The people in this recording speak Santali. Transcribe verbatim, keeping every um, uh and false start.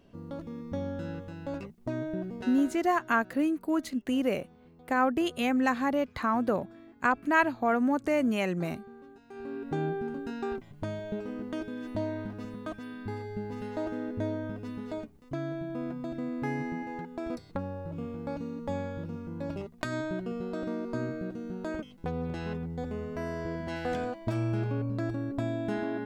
ᱱᱤᱡᱮᱨᱟᱜ ᱟᱹᱠᱷᱨᱤᱧ ᱠᱩᱪ ᱛᱤᱨᱮ ᱠᱟᱹᱣᱰᱤ ᱮᱢ ᱞᱟᱦᱟᱨᱮ ᱴᱷᱟᱣ ᱫᱚ ᱟᱯᱱᱟᱨ ᱦᱚᱲᱢᱚ ᱛᱮ ᱧᱮᱞ ᱢᱮ ᱾